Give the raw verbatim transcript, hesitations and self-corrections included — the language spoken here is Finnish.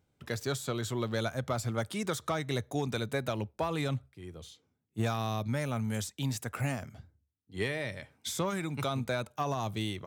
Jos se oli sulle vielä epäselvää. Kiitos kaikille kuuntelijoille. Teitä on ollut paljon. Kiitos. Ja meillä on myös Instagram. Jee. Yeah. Soihdunkantajat alaviiva.